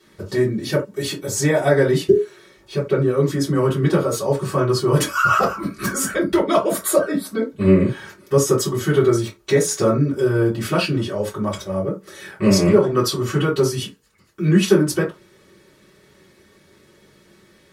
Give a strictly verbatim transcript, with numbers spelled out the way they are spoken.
Den, ich habe, ich, sehr ärgerlich. Ich habe dann ja irgendwie, ist mir heute Mittag erst aufgefallen, dass wir heute Abend eine Sendung aufzeichnen. Mhm. Was dazu geführt hat, dass ich gestern äh, die Flaschen nicht aufgemacht habe. Was mhm. wiederum dazu geführt hat, dass ich nüchtern ins Bett